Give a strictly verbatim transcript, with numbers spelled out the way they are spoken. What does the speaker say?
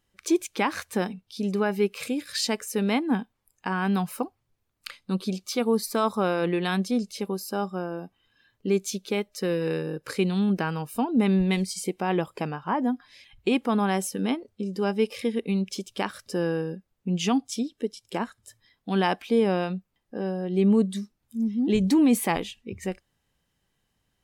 petite carte qu'ils doivent écrire chaque semaine à un enfant. Donc ils tirent au sort, euh, le lundi, ils tirent au sort euh, l'étiquette euh, prénom d'un enfant, même, même si c'est pas leur camarade. Hein. Et pendant la semaine, ils doivent écrire une petite carte, euh, une gentille petite carte. On l'a appelée euh, euh, les mots doux, mm-hmm. les doux messages, exact.